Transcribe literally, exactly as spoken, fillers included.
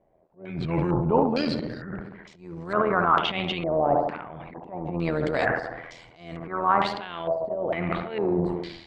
Friends over, but don't live here. You really are not changing your lifestyle. You're changing your address. And if your lifestyle still includes